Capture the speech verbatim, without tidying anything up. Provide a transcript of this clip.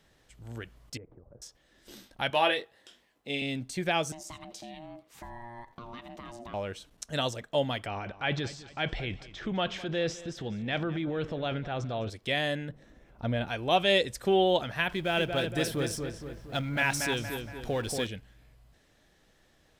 It's ridiculous. I bought it in two thousand seventeen for eleven thousand dollars. And I was like, oh my God, I just, I paid too much for this. This will never be worth eleven thousand dollars again. I mean, I love it. It's cool. I'm happy about it, but this was a massive poor decision.